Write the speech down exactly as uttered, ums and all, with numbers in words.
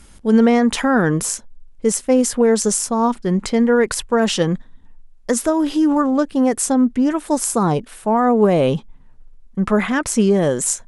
When the man turns, his face wears a soft and tender expression, as though he were looking at some beautiful sight far away, and perhaps he is.